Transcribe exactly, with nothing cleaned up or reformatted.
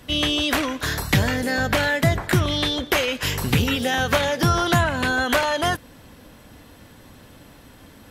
నీవు కనబడకుంటే నిలవదు